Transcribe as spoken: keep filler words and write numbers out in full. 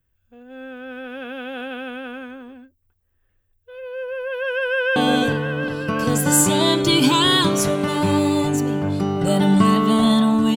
Cause this empty house reminds me that I'm living